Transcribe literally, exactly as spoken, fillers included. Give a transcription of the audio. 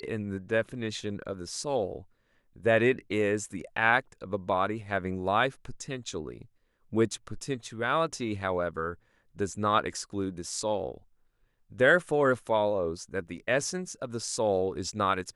in the definition of the soul that it is the act of a body having life potentially, which potentiality, however, does not exclude the soul. Therefore, it follows that the essence of the soul is not its